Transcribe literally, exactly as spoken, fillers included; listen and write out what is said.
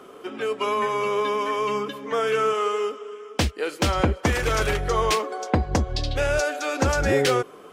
Любовь моя, я знаю, ты далеко, между нами год.